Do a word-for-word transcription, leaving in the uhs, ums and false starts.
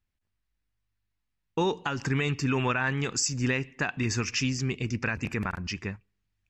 O altrimenti l'uomo ragno si diletta di esorcismi e di pratiche magiche.